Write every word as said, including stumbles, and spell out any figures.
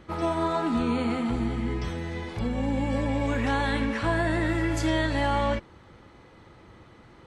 荒野忽然看见了。